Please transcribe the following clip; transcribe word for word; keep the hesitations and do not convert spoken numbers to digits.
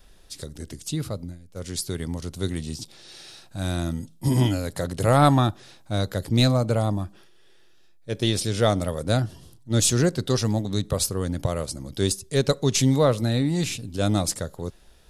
как детектив, одна и та же история может выглядеть э, как драма, э, как мелодрама. Это если жанрово, да? Но сюжеты тоже могут быть построены по-разному. То есть это очень важная вещь для нас, как вот